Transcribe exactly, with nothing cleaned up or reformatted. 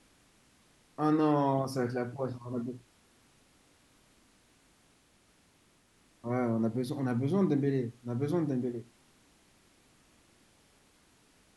Ah non, ça va être la poisse. On a, be- ouais, on a besoin, on a besoin de Dembélé. On a besoin de Dembélé.